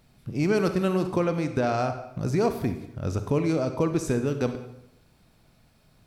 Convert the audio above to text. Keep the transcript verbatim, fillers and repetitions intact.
אם הם נותנים לנו את כל המידע, אז יופי. אז הכל, הכל בסדר. גם